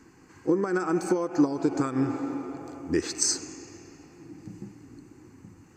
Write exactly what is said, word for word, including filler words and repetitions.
Und meine Antwort lautet dann: nichts.